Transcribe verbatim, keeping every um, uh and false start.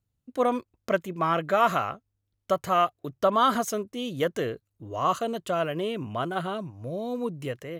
पुरं प्रति मार्गाः तथा उत्तमाः सन्ति यत् वाहनचालने मनः मोमुद्यते।